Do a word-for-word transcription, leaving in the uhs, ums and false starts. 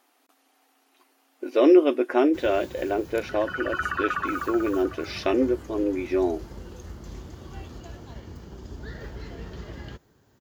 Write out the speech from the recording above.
Besondere Bekanntheit erlangt der Schauplatz durch die sogenannte Schande von Gijon.